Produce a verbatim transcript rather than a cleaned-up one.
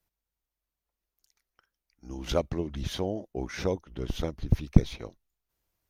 Nous applaudissons au choc de simplification.